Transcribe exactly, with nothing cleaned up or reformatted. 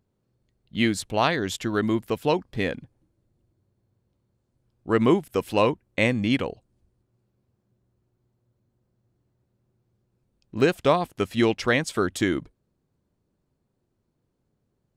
Use pliers to remove the float pin. Remove the float and needle. Lift off the fuel transfer tube.